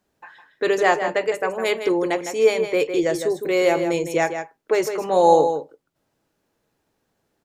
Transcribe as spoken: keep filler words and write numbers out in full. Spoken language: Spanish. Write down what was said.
Pero se da cuenta que esta mujer tuvo un accidente, ella sufre de amnesia, pues como